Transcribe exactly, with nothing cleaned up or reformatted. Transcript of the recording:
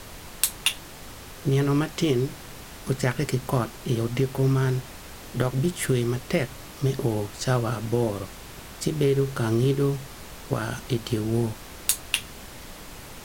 Niano matin ochake kikot e odeko man dok bichwe matek me o sawa aboro tibedo kangido wa itiwo.